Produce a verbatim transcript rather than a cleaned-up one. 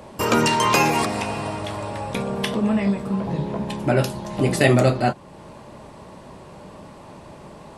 Huwag mo na yung may kumagal. Balot. Next time balot at